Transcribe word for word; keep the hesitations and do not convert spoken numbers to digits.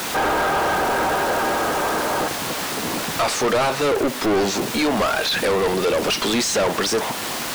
A Alvorada, o Povo e o Mar é o nome da nova exposição presente